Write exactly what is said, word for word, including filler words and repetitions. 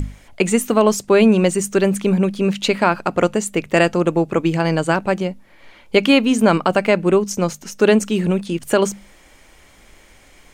Existovalo spojení mezi studentským hnutím v Čechách a protesty, které tou dobou probíhaly na západě? Jaký je význam a také budoucnost studentských hnutí v celos